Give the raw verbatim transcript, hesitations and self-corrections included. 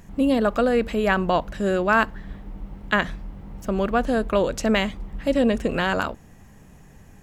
นี่ไงเราก็เลยพยายามบอกเธอว่าอ่ะสมมุติว่าเธอโกรธใช่ไหมให้เธอนึกถึงหน้าเรา